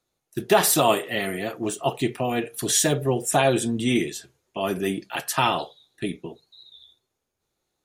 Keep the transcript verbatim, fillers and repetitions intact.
The Dacite area was occupied for several thousand years by the Atayal people.